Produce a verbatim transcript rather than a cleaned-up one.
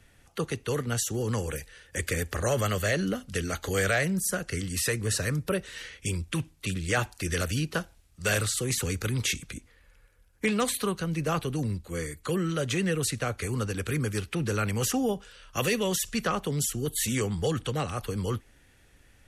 che torna a suo onore e che è prova novella della coerenza che egli segue sempre in tutti gli atti della vita verso i suoi principi. Il nostro candidato dunque, con la generosità che è una delle prime virtù dell'animo suo, aveva ospitato un suo zio molto malato e molto